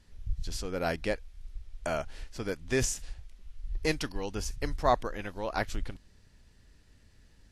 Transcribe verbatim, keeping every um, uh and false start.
just so that I get, uh, so that this integral, this improper integral, actually can